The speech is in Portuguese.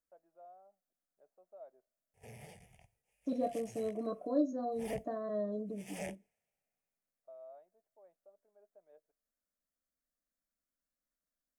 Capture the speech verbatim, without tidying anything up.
especializar nessas áreas. Você já pensou em alguma coisa ou ainda está em dúvida? Ah, ainda, tipo, a gente está no primeiro semestre.